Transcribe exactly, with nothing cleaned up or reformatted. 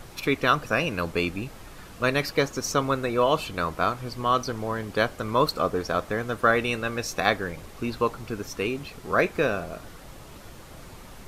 straight down because I ain't no baby. My next guest is someone that you all should know about. His mods are more in-depth than most others out there, and the variety in them is staggering. Please welcome to the stage, Rika!